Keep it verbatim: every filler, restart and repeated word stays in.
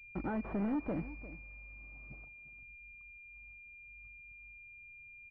Ah, excelente.